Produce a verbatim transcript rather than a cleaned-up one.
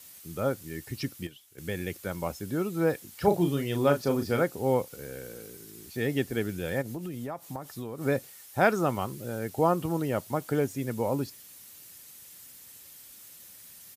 da küçük bir bellekten bahsediyoruz ve çok uzun yıllar çalışarak o e, şeye getirebildiler. Yani bunu yapmak zor ve her zaman e, kuantumunu yapmak, klasiğini bu alış